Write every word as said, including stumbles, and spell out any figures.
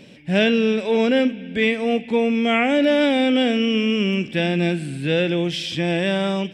هل أنبئكم على من تنزل الشياطين